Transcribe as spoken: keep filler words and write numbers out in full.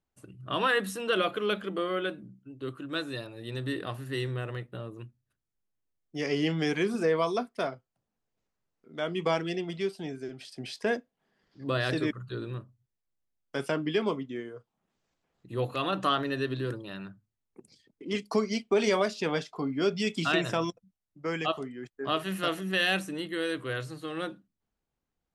Ama hepsinde lakır lakır böyle dökülmez yani. Yine bir hafif eğim vermek lazım. Ya eğim veririz eyvallah da. Ben bir barmenin videosunu izlemiştim işte. Bayağı İşte de, köpürtüyor değil mi? ya sen biliyor musun o videoyu? Yok ama tahmin edebiliyorum yani. İlk, koy, ilk böyle yavaş yavaş koyuyor. Diyor ki işte Aynen. insanlar böyle Haf- koyuyor işte. Hafif hafif eğersin. İlk öyle koyarsın. Sonra